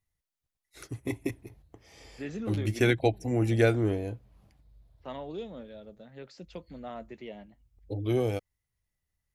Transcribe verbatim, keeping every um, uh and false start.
Rezil oluyor Bir kere günlük. koptum ucu gelmiyor ya. Sana oluyor mu öyle arada? Yoksa çok mu nadir yani? Oluyor ya.